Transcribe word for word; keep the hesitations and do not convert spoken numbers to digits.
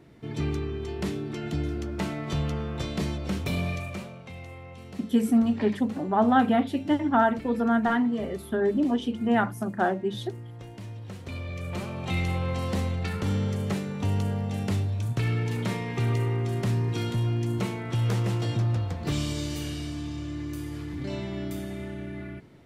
Kesinlikle çok, vallahi gerçekten harika. O zaman ben de söyleyeyim, o şekilde yapsın kardeşim.